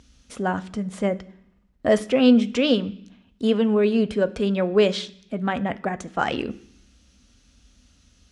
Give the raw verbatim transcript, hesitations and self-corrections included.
laughed and said, "A strange dream. Even were you to obtain your wish, it might not gratify you."